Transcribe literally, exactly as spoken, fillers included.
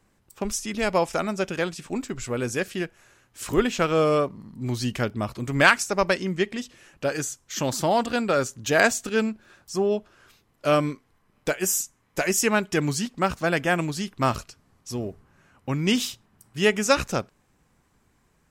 vom Stil her, aber auf der anderen Seite relativ untypisch, weil er sehr viel fröhlichere Musik halt macht. Und du merkst aber bei ihm wirklich, da ist Chanson drin, da ist Jazz drin, so, ähm, da ist, da ist jemand, der Musik macht, weil er gerne Musik macht, so. Und nicht, wie er gesagt hat.